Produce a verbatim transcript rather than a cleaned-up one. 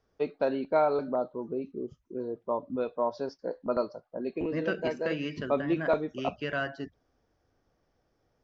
एक तरीका अलग बात हो गई कि उस प्रोसेस बदल सकता है, लेकिन मुझे नहीं तो लगता है इसका अगर ये चलता है पब्लिक ना, का भी एक ही राज्य